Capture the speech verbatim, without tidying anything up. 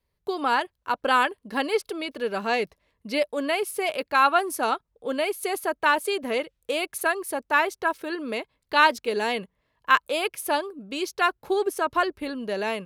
कुमार आ प्राण घनिष्ठ मित्र रहथि, जे उन्नैस सए एकावन सँ उन्नैस सए सत्तासी धरि एक सङ्ग सत्ताईसटा फिल्ममे काज कयलनि आ एक सङ्ग बीसटा खूब सफल फिल्म देलनि।